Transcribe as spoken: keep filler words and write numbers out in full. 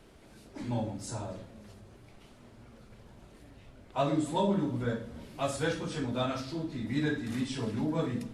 novom caru. Ali u slovu ljubve, a sve što ćemo danas čuti i vidjeti bit će o ljubavi